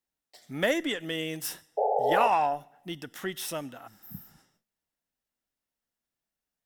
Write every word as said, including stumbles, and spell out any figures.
Maybe it means y'all need to preach sometime.